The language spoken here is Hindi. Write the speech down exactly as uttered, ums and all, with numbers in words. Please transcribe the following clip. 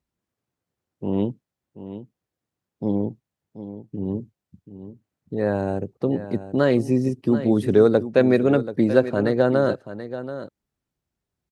हम्म। हम्म। हम्म। हम्म। यार तुम इतना इजी चीज क्यों पूछ रहे हो, लगता है मेरे को ना पिज्जा खाने का ना